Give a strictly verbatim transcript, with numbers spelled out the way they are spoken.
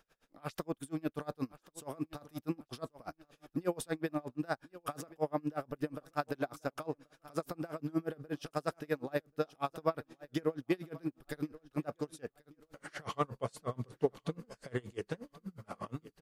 аштық өткізуіне тұратын, соған татитын құжат па? Міне осы әңгіменің алдында қазақ қоғамындағы бірден бір қадірлі ақсақал, Қазақстандағы нөмірі бірінші қазақ деген лайықты аты бар Герольд Бергердің пікірін тыңдап көрсек. Шаһар бастаған топтың әрекеті маған